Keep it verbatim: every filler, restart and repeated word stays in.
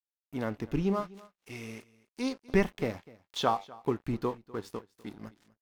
in anteprima e, e perché ci ha colpito questo film.